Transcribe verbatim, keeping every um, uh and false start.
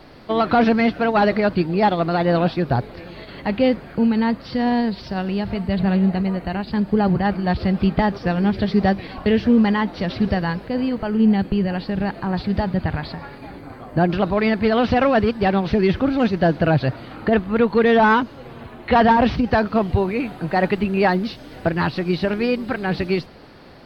La cosa més preuada que jo tinc, i ara la medalla de la ciutat. Aquest homenatge se li ha fet des de l'Ajuntament de Terrassa, han col·laborat les entitats de la nostra ciutat, però és un homenatge ciutadà. Què diu Paulina Pi de la Serra a la ciutat de Terrassa? Doncs la Paulina Pi de la Serra ho ha dit ja en el seu discurs a la ciutat de Terrassa, que procurarà quedar-s'hi tant com pugui, encara que tingui anys, per anar a seguir servint, per anar a seguir